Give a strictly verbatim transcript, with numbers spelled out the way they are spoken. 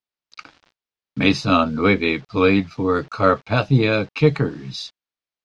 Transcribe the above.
Maisonneuve played for Carpathia Kickers.